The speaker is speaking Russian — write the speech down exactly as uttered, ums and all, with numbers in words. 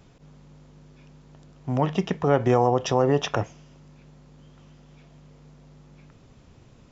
мультики про белого человечка